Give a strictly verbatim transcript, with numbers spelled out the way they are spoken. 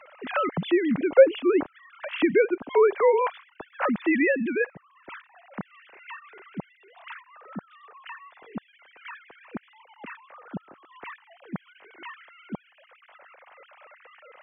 I'm cheering eventually. You're going to pull it off. I see the end of it.